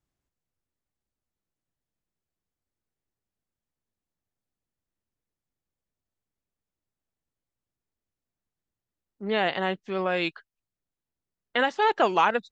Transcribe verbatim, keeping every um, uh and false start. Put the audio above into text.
Yeah, and I feel like, and I feel like a lot of